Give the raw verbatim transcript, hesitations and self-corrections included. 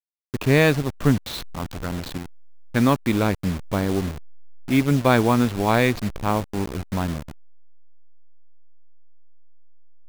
The cares of a prince, answered Rameses, cannot be lightened by a woman, even by one as wise and powerful as my mother.